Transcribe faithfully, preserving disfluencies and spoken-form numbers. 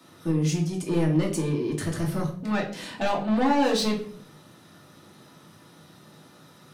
euh, Judith et Hamnet est, est très très fort. Ouais. Alors moi, j'ai